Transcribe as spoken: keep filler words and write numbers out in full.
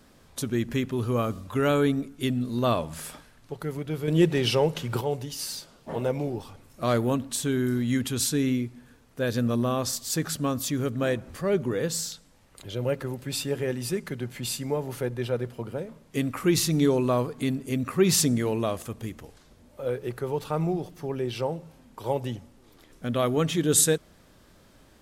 To be people who are growing in love. Pour que vous deveniez des gens qui grandissent en amour. I want to you to see that in the last six months you have made progress. J'aimerais que vous puissiez réaliser que depuis six mois vous faites déjà des progrès. Increasing your love in increasing your love for people. Euh, et que votre amour pour les gens grandit. And I want you to set